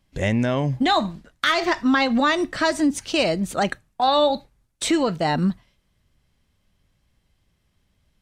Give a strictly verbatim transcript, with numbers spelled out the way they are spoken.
Ben, though? No, I've my one cousin's kids, like all two of them,